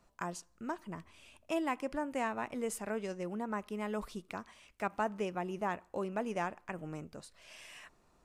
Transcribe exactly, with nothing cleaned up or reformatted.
Ars Magna, en la que planteaba el desarrollo de una máquina lógica capaz de validar o invalidar argumentos.